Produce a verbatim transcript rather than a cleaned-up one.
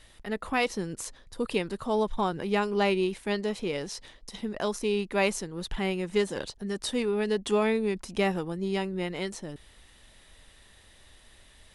an acquaintance took him to call upon a young lady friend of his to whom Elsie Grayson was paying a visit, and the two were in the drawing room together when the young men entered.